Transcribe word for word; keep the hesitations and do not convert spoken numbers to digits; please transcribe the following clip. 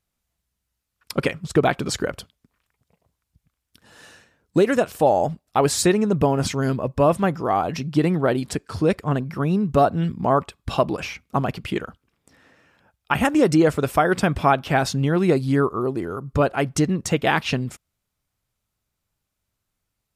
Okay, let's go back to the script. Later that fall, I was sitting in the bonus room above my garage getting ready to click on a green button marked Publish on my computer. I had the idea for the Firetime podcast nearly a year earlier, but I didn't take action.